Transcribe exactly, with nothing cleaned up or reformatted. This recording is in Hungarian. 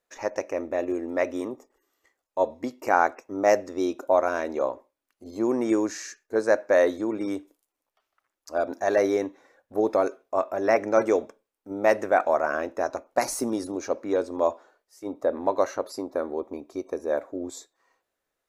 heteken belül megint a bikák, medvék aránya. Június közepe, júli elején volt a, a legnagyobb medve arány, tehát a pessimizmus a piacban szinte magasabb szinten volt, mint kétezer-húsz